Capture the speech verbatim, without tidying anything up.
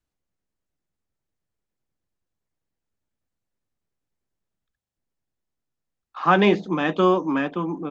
हाँ नहीं, मैं तो मैं तो